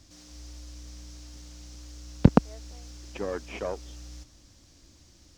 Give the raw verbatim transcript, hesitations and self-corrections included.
George Schultz.